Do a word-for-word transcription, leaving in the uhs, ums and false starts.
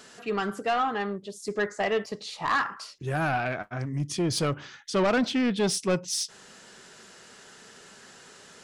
a few months ago, and I'm just super excited to chat. Yeah, I, I, me too. So, so why don't you just let's